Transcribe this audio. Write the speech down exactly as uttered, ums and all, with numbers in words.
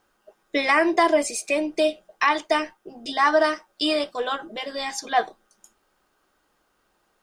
Planta resistente, alta, glabra y de color verde azulado.